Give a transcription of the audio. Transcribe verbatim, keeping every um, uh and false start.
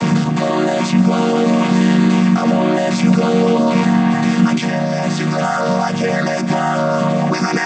won't let you go. I won't let you go. I can't let you go. I can't let go.